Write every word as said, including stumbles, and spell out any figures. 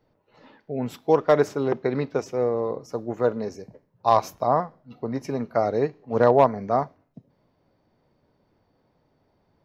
un scor care să le permită să, să guverneze. Asta în condițiile în care mureau oameni, da?